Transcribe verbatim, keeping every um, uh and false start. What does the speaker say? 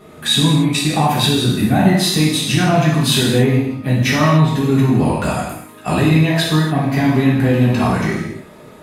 soon reached the offices of the United States Geological Survey and Charles Doolittle Walcott, a leading expert on Cambrian paleontology.